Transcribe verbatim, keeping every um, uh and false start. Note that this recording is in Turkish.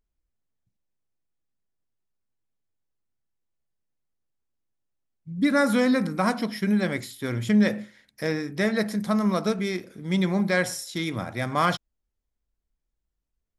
Biraz öyle de daha çok şunu demek istiyorum. Şimdi e, devletin tanımladığı bir minimum ders şeyi var. Yani maaş